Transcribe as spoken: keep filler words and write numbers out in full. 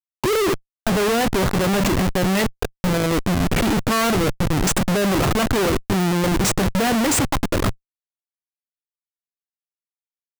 كل أدوات وخدمات الإنترنت في إطار الاستخدام الأخلاقي والاستخدام ليس